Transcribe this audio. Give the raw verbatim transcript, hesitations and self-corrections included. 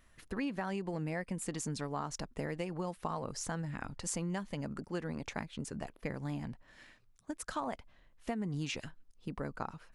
If three valuable American citizens are lost up there, they will follow somehow, to say nothing of the glittering attractions of that fair land. Let's call it Feminesia," he broke off.